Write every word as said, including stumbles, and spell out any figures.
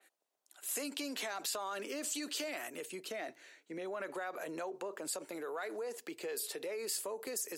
thinking caps on if you can, if you can. You may want to grab a notebook and something to write with because today's focus is